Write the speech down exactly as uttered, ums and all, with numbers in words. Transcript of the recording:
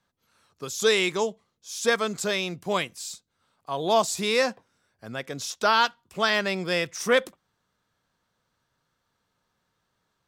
The Sea Eagle, seventeen points. A loss here, and they can start planning their trip